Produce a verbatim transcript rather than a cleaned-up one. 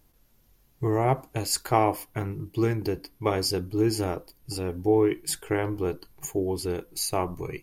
Wrapped a scarf and blinded by the blizzard, the boy scrambled for the subway.